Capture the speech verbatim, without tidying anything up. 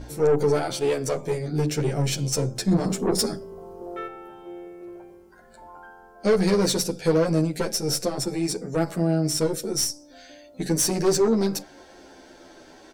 because it actually ends up being literally ocean, so too much water. Over here there's just a pillar, and then you get to the start of these wraparound sofas. You can see these are all meant to